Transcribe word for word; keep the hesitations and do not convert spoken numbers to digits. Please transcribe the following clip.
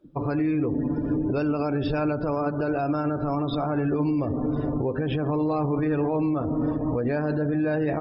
وخليله بلغ الرسالة وأدى الأمانة ونصح للأمة وكشف الله به الغمة وجاهد في الله